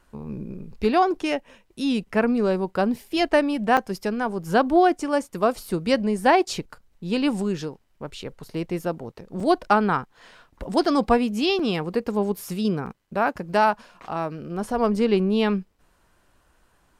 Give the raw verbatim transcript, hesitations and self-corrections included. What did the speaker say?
пеленки и кормила его конфетами, да, то есть она вот заботилась вовсю. Бедный зайчик еле выжил вообще после этой заботы. Вот она. Вот оно поведение вот этого вот свина, да, когда а, на самом деле не...